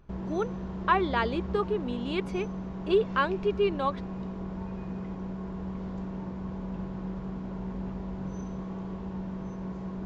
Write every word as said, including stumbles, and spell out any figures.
গুণ আর লালিত্যকে মিলিয়েছে এই আংটিটির নকশা।